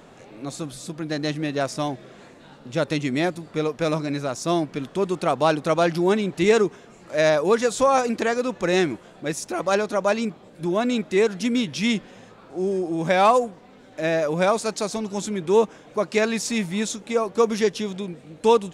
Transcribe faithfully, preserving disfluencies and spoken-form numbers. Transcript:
nosso superintendente de mediação de atendimento, pela, pela organização, pelo todo o trabalho, o trabalho de um ano inteiro. É, hoje é só a entrega do prêmio, mas esse trabalho é o trabalho in, do ano inteiro de medir o, o, real, é, o real satisfação do consumidor com aquele serviço que é, que é o objetivo do todo